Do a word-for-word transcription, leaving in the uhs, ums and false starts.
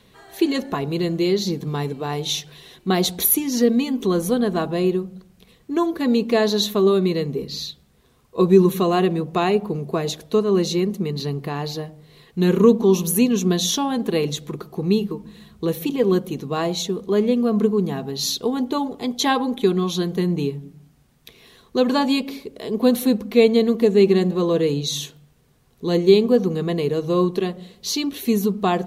Filha de pai mirandês e de mãe de baixo, mais precisamente la zona de Aveiro, nunca Micajas falou a mirandês. Ouvi-lo falar a meu pai, como quais que toda a gente, menos em casa, na rua com os vizinhos, mas só entre eles, porque comigo, la filha de latido baixo, la língua embrgunhavas, ou então anchavam que eu não os entendia. A verdade é que, enquanto fui pequena, nunca dei grande valor a isso. La língua, de uma maneira ou de outra, sempre fiz o parte